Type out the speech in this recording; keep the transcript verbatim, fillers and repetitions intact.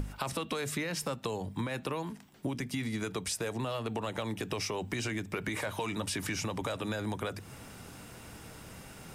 Αυτό το ευφιέστατο μέτρο, ούτε και οι ίδιοι δεν το πιστεύουν, αλλά δεν μπορούν να κάνουν και τόσο πίσω, γιατί πρέπει οι χαχόλοι να ψηφίσουν από κάτω Νέα Δημοκρατία.